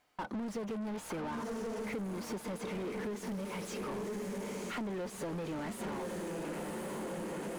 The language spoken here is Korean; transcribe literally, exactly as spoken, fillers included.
무적의 열쇠와 큰 쇠사슬을 그 손에 가지고 하늘로서 내려와서